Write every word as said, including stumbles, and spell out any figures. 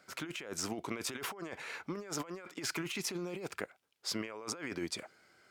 Включать звук на телефоне мне звонят исключительно редко. Смело завидуйте.